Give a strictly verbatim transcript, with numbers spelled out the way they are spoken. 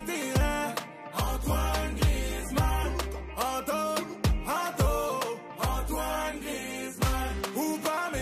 Antoine Griezmann, Antoine, Antoine, Antoine Griezmann.